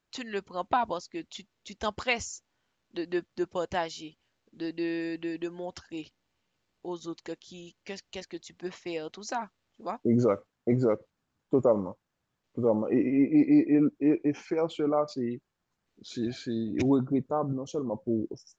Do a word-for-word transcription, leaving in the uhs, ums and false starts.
tu ne le prends pas parce que tu tu t'empresses de, de, de partager, de, de, de, de montrer aux autres que qui, qu'est-ce qu'est-ce que tu peux faire, tout ça, tu vois? Exact, exact, totalement, totalement. Et, et, et, et, et, et faire cela, c'est, c'est, c'est regrettable non seulement pour